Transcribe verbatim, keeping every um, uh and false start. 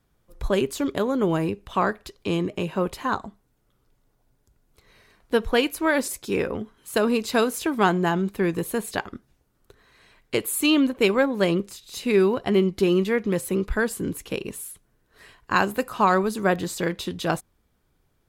plates from Illinois parked in a hotel. The plates were askew, so he chose to run them through the system. It seemed that they were linked to an endangered missing persons case, as the car was registered to just